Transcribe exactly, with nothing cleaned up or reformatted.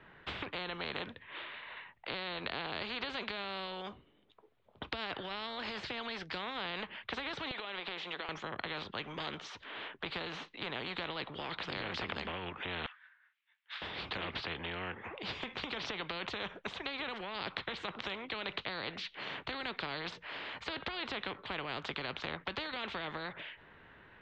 animated. And uh, he doesn't go, but while his family's gone, because I guess when you go on vacation, you're gone for, I guess, like months, because, you know, you got to, like, walk there or something. Take a boat, yeah. To upstate New York. You got to take a boat to, so now you got to walk or something, go in a carriage. There were no cars. So it probably took a, quite a while to get up there, but they were gone forever.